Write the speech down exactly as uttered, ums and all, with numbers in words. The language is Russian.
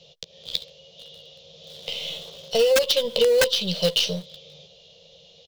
А я очень-преочень хочу.